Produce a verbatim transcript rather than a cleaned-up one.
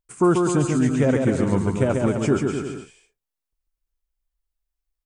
First Century Catechism of the Catholic Church.